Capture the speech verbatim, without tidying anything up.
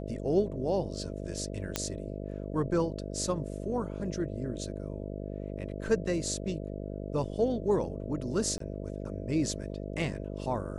The old walls of this inner city were built some four hundred years ago, and could they speak, the whole world would listen with amazement and horror.